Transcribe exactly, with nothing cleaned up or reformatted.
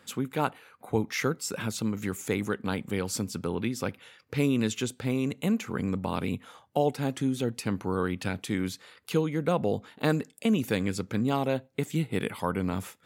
So we've got quote shirts that have some of your favorite Night Vale sensibilities, like pain is just pain entering the body, all tattoos are temporary tattoos, kill your double, and anything is a piñata if you hit it hard enough.